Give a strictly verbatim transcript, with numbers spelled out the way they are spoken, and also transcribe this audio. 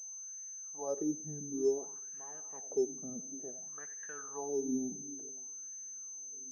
Wareham Road, Mount Ocopa, and Mackerrow Road.